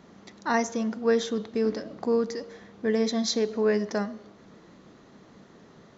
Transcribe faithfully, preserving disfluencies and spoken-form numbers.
I think we should build good relationship with them.